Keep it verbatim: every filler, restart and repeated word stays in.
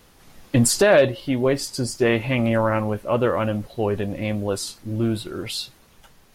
Instead, he wastes his day hanging around with other unemployed and aimless "losers".